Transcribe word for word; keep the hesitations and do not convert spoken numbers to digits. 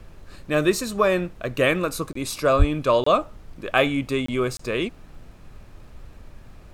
Now this is when, again, let's look at the Australian dollar, the A U D U S D.